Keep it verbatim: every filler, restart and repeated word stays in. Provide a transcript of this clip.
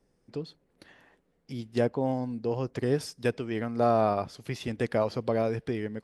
y ya con dos o tres ya tuvieron la suficiente causa para despedirme